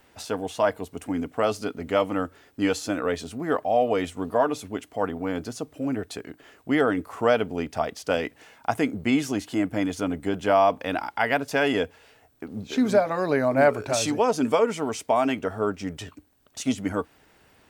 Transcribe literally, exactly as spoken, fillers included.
several cycles between the president, the governor, the U S Senate races, we are always, regardless of which party wins, it's a point or two. We are an incredibly tight state. I think Beasley's campaign has done a good job, and I, I got to tell you, she was out early on advertising. She was, and voters are responding to her, excuse me, her